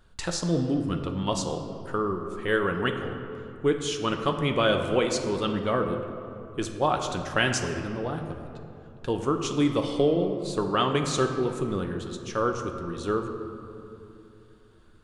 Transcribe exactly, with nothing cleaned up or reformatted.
tessimal movement of muscle, curve, hair, and wrinkle, which, when accompanied by a voice goes unregarded, is watched and translated in the lack of it, till virtually the whole surrounding circle of familiars is charged with the reserve